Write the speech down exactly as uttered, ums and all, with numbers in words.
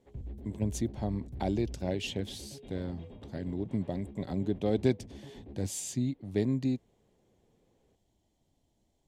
Im Prinzip haben alle drei Chefs der drei Notenbanken angedeutet, dass sie, wenn die